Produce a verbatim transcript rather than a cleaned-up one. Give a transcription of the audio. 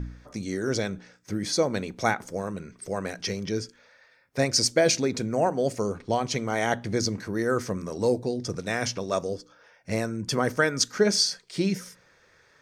the years and through so many platform and format changes. Thanks especially to Normal for launching my activism career from the local to the national levels, and to my friends Chris, Keith,